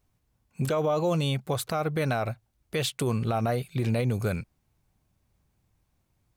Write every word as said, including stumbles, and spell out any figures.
गावबा-गावनि poster, बेनार, पेस्टुन लानाय लिरनाय नुगोन।